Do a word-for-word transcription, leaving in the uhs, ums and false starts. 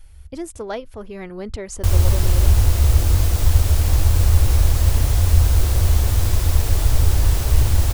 "It is delightful here in winter," said the little maiden.